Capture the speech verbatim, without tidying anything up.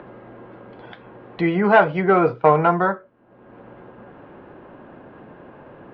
Do you have Hugo's phone number?